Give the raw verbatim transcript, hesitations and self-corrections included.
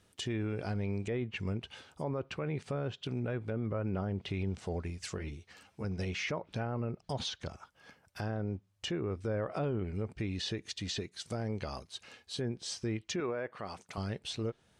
to an engagement on the twenty-first of November nineteen forty-three, when they shot down an Oscar and two of their own P sixty-six Vanguards, since the two aircraft types look